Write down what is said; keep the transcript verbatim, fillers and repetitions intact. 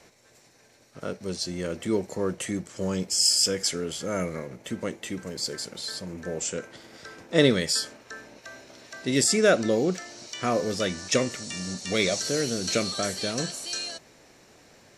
That was the uh, dual core two point six or I don't know, two point two point six or some bullshit. Anyways, did you see that load? How it was like jumped way up there and then it jumped back down?